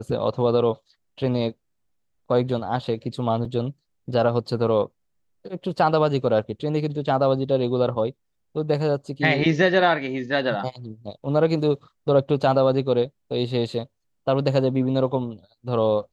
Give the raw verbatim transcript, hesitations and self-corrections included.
আছে, অথবা ধরো ট্রেনে কয়েকজন আসে, কিছু মানুষজন যারা হচ্ছে ধরো একটু চাঁদাবাজি করে আর কি, ট্রেনে কিন্তু চাঁদাবাজিটা রেগুলার হয়। তো দেখা যাচ্ছে কি, হ্যাঁ, হিজড়া যারা আর কি, হিজড়া যারা। হ্যাঁ হ্যাঁ হ্যাঁ, ওনারা কিন্তু ধরো একটু চাঁদাবাজি করে, তো এসে এসে তারপর দেখা যায় বিভিন্ন রকম ধরো